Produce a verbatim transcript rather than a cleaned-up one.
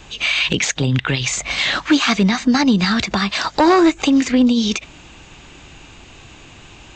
exclaimed Grace. "We have enough money now to buy all the things we need."